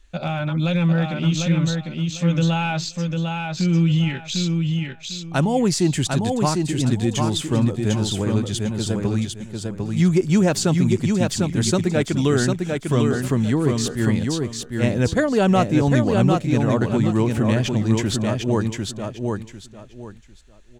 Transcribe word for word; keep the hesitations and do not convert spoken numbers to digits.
uh, an Latin American uh, issues Latin for the last for the last two years. Two years. I'm always interested I'm to always talk interested to individuals to from individuals Venezuela, from just because I believe because I believe you get you have something you, you, you have something. There's something I could learn something I could from learn from your from, experience. From your experience. And apparently I'm not and the only one. I'm looking at an article you wrote for National Interest dot org.